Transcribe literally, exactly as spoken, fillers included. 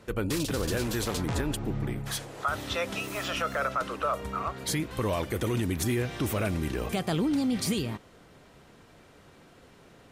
Dependent treballant des dels mitjans públics. Fact-checking és això que ara fa tothom, no? Sí, però al Catalunya Migdia t'ho faran millor. Catalunya Migdia.